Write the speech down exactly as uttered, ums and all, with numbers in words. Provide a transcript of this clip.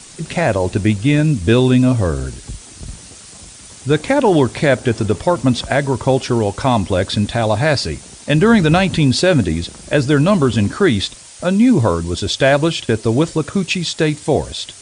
cattle to begin building a herd. The cattle were kept at the department's agricultural complex in Tallahassee, and during the nineteen seventies, as their numbers increased, a new herd was established at the Withlacoochee State Forest.